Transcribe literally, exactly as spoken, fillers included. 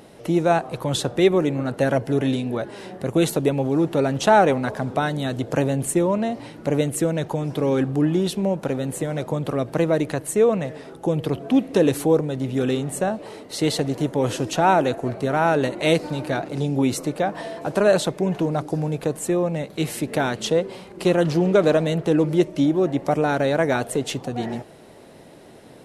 attiva e consapevole in una terra plurilingue. Per questo abbiamo voluto lanciare una campagna di prevenzione, prevenzione contro il bullismo, prevenzione contro la prevaricazione, contro tutte le forme di violenza, sia essa di tipo sociale, culturale, etnica e linguistica, attraverso appunto una comunicazione efficace che raggiunga veramente l'obiettivo di parlare ai ragazzi e ai cittadini.